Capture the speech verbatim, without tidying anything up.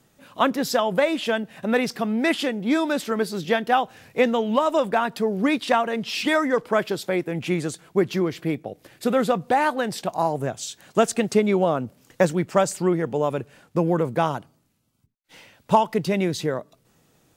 unto salvation, and that He's commissioned you, Mister and Missus Gentile, in the love of God to reach out and share your precious faith in Jesus with Jewish people. So there's a balance to all this. Let's continue on as we press through here, beloved, the Word of God. Paul continues here.